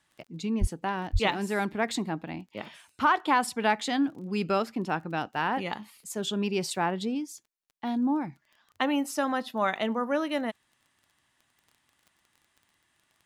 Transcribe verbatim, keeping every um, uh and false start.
Genius at that. She yes. owns her own production company. Yes. Podcast production. We both can talk about that. Yes. Social media strategies and more. I mean, so much more. And we're really going to